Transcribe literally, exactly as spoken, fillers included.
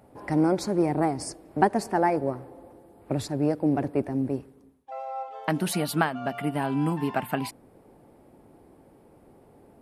que no en sabia res. Va tastar l'aigua, però s'havia convertit en vi. Entusiasmat, va cridar al nuvi per felicitar.